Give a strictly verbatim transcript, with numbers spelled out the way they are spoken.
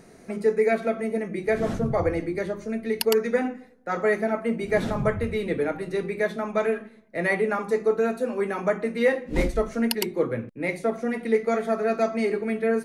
নিচের দিকে আসলে আপনি এখানে বিকাশ অপশন পাবেন, এই বিকাশ অপশনে ক্লিক করে দিবেন। তারপর এখানে আপনি বিকাশ নাম্বারটি দিয়ে নেবেন, আপনি যে বিকাশ নাম্বারের এনআইডি নাম চেক করতে যাচ্ছেন ওই নাম্বারটি দিয়ে নেক্সট অপশনে ক্লিক করবেন। নেক্সট অপশনে ক্লিক করার সাথে সাথে আপনি এরকম ইন্টারফেস